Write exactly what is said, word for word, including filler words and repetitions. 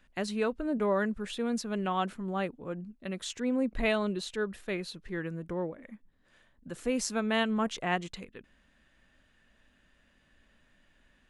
As he opened the door in pursuance of a nod from Lightwood, an extremely pale and disturbed face appeared in the doorway. The face of a man much agitated.